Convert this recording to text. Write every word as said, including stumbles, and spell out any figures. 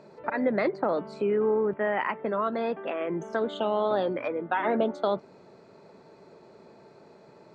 fundamental to the economic and social and, and environmental